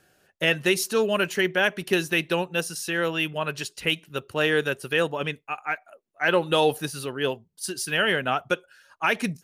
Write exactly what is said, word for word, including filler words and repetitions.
And they still want to trade back because they don't necessarily want to just take the player that's available. I mean, I I don't know if this is a real scenario or not, but I could